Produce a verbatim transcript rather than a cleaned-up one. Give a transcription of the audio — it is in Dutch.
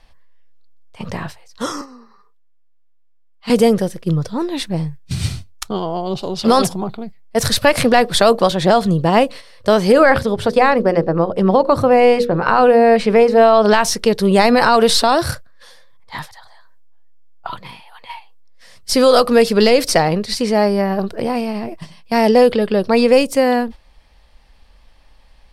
Denkt David. Oh, hij denkt dat ik iemand anders ben. Oh, dat is alles zo ongemakkelijk. Het gesprek ging blijkbaar zo, ik was er zelf niet bij, dat het heel erg erop zat. Ja, ik ben net bij in Marokko geweest, bij mijn ouders. Je weet wel, de laatste keer toen jij mijn ouders zag. David dacht, oh nee, oh nee. Dus die wilde ook een beetje beleefd zijn. Dus die zei, uh, ja, ja, ja, ja, leuk, leuk, leuk. Maar je weet... Uh,